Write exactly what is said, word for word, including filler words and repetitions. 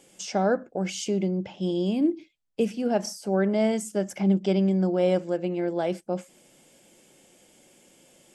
sharp or shooting pain, if you have soreness that's kind of getting in the way of living your life before